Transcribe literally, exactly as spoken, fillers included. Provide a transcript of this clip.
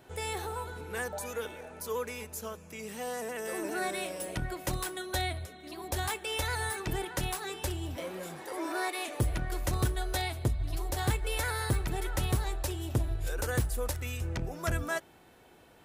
natural जोड़ी छाती है तुम्हारे एक फोन में क्यों गाड़ियां भर के आती है तुम्हारे एक फोन में क्यों गाड़ियां भर के आती है रे छोटी उम्र में